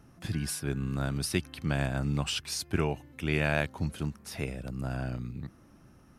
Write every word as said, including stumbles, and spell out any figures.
prisvinnende musikk med norskspråklige, konfronterende